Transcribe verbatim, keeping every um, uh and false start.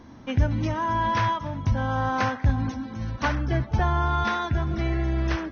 யாவும் தாகம் அந்த தாகம்